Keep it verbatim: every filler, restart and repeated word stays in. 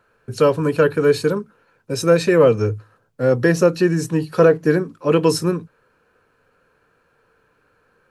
etrafındaki arkadaşlarım. Mesela şey vardı. E, Behzat Ç. dizisindeki karakterin arabasının